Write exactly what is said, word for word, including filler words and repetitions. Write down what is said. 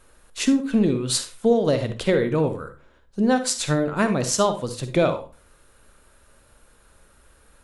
Two canoes full they had carried over. The next turn I myself was to go.